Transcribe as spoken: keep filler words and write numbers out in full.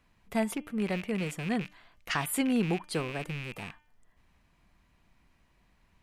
단슬픔이란 표현에서는 가슴이 목적어가 됩니다.